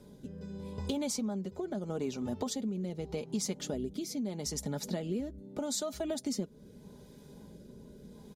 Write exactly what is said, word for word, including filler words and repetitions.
Είναι σημαντικό να γνωρίζουμε πώς ερμηνεύεται η σεξουαλική συνένεση στην Αυστραλία προς όφελος της